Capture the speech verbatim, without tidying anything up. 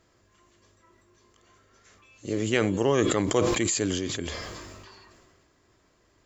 евген бро и компот пиксель житель